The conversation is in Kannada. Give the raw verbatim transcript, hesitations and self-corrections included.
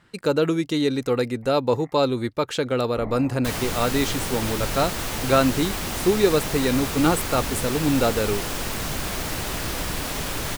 ಈ ಕದಡುವಿಕೆಯಲ್ಲಿ ತೊಡಗಿದ್ದ ಬಹುಪಾಲು ವಿಪಕ್ಷಗಳವರ ಬಂಧನಕ್ಕೆ ಆದೇಶಿಸುವ ಮೂಲಕ ಗಾಂಧಿ ಸುವ್ಯವಸ್ಥೆಯನ್ನು ಪುನಃಸ್ಥಾಪಿಸಲು ಮುಂದಾದರು.